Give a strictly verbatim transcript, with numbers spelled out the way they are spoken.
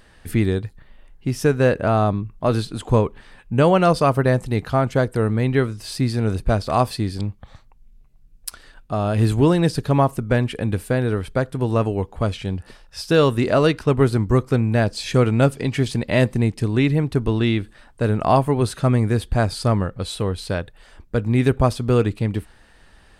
defeated. He said that, um, I'll just, just quote, "No one else offered Anthony a contract the remainder of the season or this past offseason. Uh, his willingness to come off the bench and defend at a respectable level were questioned. Still, the L A Clippers and Brooklyn Nets showed enough interest in Anthony to lead him to believe that an offer was coming this past summer," a source said. But neither possibility came to